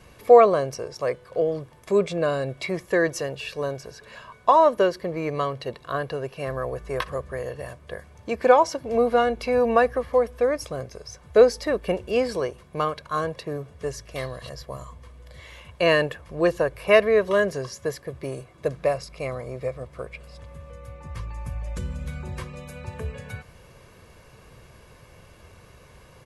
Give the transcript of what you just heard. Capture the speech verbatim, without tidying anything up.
four lenses, like old Fujinon two-thirds inch lenses. All of those can be mounted onto the camera with the appropriate adapter. You could also move on to micro four thirds lenses. Those too can easily mount onto this camera as well. And with a cadre of lenses, this could be the best camera you've ever purchased.